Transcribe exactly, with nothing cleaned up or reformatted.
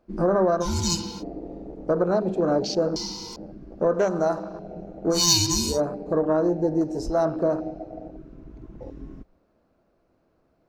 horena waa waa barnaamij wanaagsan oo dhanna way kor u qaadida diinta islaamka